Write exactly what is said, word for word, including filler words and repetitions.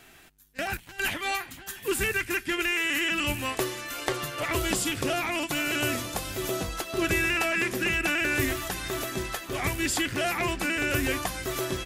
يا الحمى وزيدك ركب لي الغمة وعمي الشيخ عمي وديري رايك ديري وعمي الشيخ عمي